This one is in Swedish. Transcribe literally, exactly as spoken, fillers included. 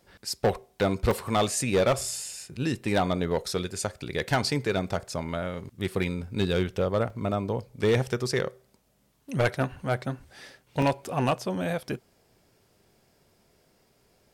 sporten professionaliseras lite grann nu också, lite sakteliga. Kanske inte i den takt som eh, vi får in nya utövare, men ändå. Det är häftigt att se. Verkligen, verkligen. Och något annat som är häftigt?